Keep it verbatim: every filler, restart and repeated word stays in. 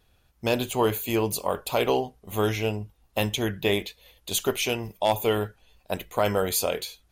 Mandatory fields are title, version, entered date, description, author, and primary site.